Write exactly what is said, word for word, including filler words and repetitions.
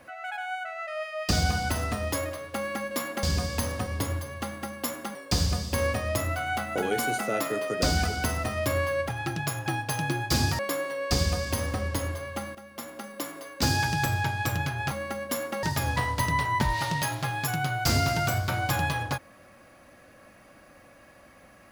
Oasis Thacker Production.